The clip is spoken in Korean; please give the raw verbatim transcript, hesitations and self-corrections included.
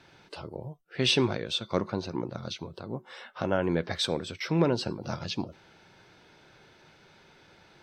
못하고 회심하여서 거룩한 삶을 나가지 못하고 하나님의 백성으로서 충만한 삶을 나가지 못.